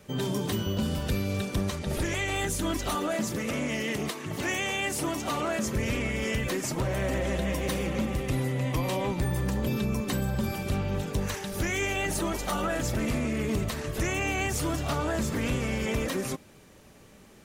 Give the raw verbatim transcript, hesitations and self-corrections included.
This won't always be, this won't always be this way. Oh, this won't always be, this won't always be this way.